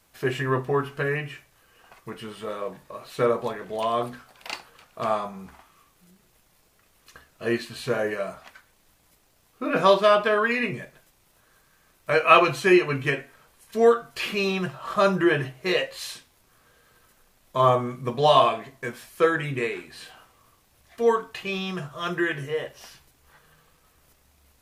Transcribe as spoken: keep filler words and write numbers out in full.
fishing reports page, which is uh, set up like a blog. Um, I used to say, uh, who the hell's out there reading it? I, I would say it would get fourteen hundred hits on the blog in thirty days. fourteen hundred hits.